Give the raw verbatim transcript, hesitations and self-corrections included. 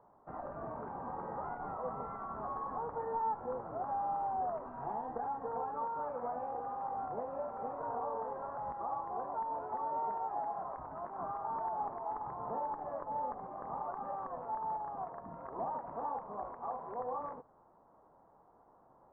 And down the final straightaway, it is David Holder of Lindsay Collision. Xavier King of Pickering. Ross Belfort of Lowell.